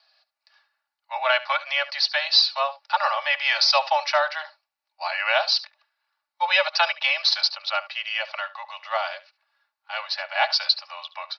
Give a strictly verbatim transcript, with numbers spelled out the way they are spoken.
What would I put in the empty space? Well, I don't know, maybe a cell phone charger? Why, you ask? Well, we have a ton of game systems on P D F in our Google Drive. I always have access to those books